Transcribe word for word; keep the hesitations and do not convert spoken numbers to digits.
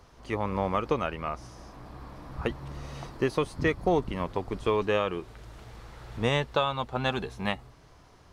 基本ノーマルとなります。はい、でそして後期の特徴であるメーターのパネルですね。